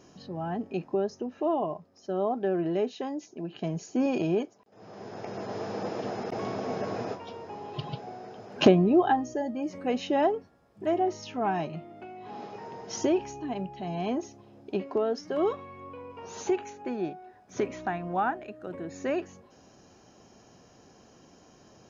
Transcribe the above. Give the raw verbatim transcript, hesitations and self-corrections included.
one equals to four. So the relations we can see is. Can you answer this question? Let us try. six times ten equals to sixty. six times one equals to six.